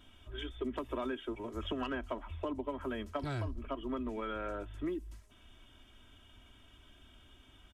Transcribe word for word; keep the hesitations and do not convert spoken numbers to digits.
جست نفسر علاش شنو معناها قمح الصلب وقمح العين. قمح الصلب نخرجوا منه السميد